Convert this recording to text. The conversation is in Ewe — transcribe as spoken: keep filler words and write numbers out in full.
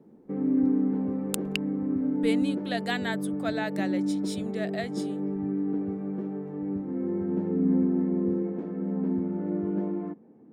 Benin kple Ghana dukɔ la gale tsitsim ɖe edzi.